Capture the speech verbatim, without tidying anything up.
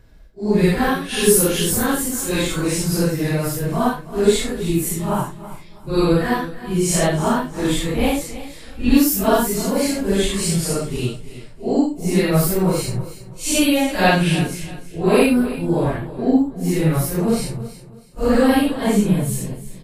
УВК шестьсот шестнадцать точка восемьсот девяносто два точка тридцать два, ВВК пятьдесят два точка пять плюс двадцать восемь точка семьсот три, У девяносто восемь. Серия «Как жить». Уэйман Лорен. У девяносто восемь. Поговорим о деменции.